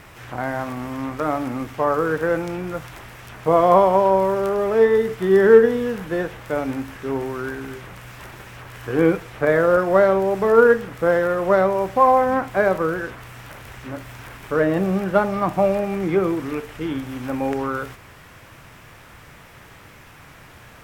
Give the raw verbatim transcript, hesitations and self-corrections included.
And uncertain, farly cheer these distant shores. Farewell, bird, farewell forever. Friends and home you'll see no more.